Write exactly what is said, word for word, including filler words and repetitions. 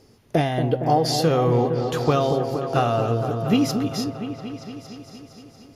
and also twelve of these pieces.